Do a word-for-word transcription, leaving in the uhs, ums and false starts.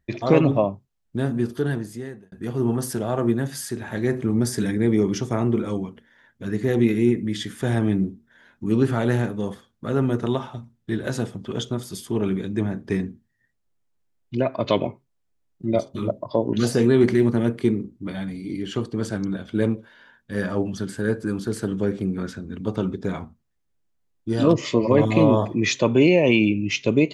عربي. اتقنها. نعم، بيتقنها بزيادة، بياخد الممثل العربي نفس الحاجات اللي الممثل الأجنبي هو بيشوفها عنده الأول، بعد كده بي إيه بيشفها منه ويضيف عليها إضافة، بعد ما يطلعها للأسف ما بتبقاش نفس الصورة اللي بيقدمها التاني. لا طبعا. لا لا الممثل خالص. الأجنبي تلاقيه متمكن، يعني شفت مثلا من أفلام آه، أو مسلسلات زي مسلسل الفايكنج مثلا، البطل بتاعه يا اوف، فايكنج الله. مش طبيعي، مش طبيعي